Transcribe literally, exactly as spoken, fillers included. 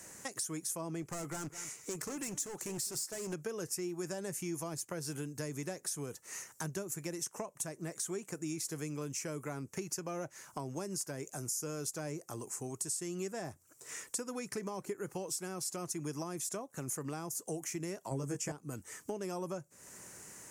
Next week's farming programme, including talking sustainability with N F U Vice President David Exwood. And don't forget it's Crop Tech next week at the East of England Showground Peterborough on Wednesday and Thursday. I look forward to seeing you there. To the weekly market reports now, starting with livestock, and from Louth auctioneer Oliver Chapman. Morning, Oliver.